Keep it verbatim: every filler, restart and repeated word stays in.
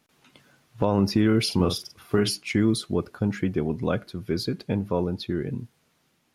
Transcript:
Volunteers must first choose what country they would like to visit and volunteer in.